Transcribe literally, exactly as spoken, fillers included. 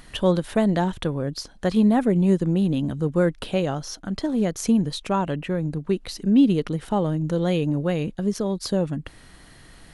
told a friend afterwards that he never knew the meaning of the word chaos until he had seen the strata during the weeks immediately following the laying away of his old servant.